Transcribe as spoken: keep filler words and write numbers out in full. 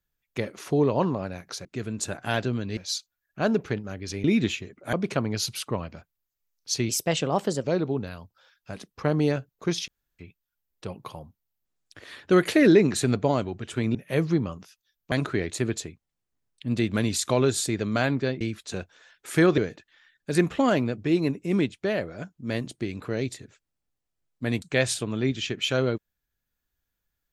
Get full online access given to Adam and Is and the print magazine Leadership by becoming a subscriber. See special offers available now at premier christianity dot com. There are clear links in the Bible between every month and creativity. Indeed, many scholars see the mandate to feel it as implying that being an image bearer meant being creative. Many guests on the Leadership show